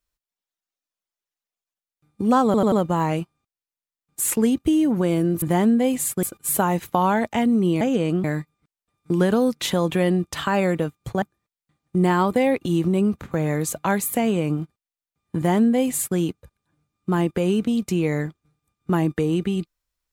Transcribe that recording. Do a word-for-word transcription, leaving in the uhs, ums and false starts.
Lullaby. Sleepy winds, then they sleep, sigh far and near, saying, little children tired of play, now their evening prayers are saying. Then they sleep, my baby dear, my baby